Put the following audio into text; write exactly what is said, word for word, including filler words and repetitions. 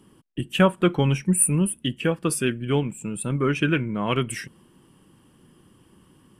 İki hafta konuşmuşsunuz, iki hafta sevgili olmuşsunuz. Sen böyle şeyleri ne ara düşün?